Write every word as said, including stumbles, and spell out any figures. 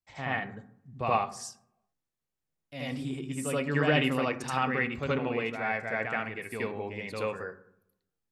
ten bucks. And he, he's like, you're ready for like the Tom Brady put him away drive, drive down and get a field goal, game's over.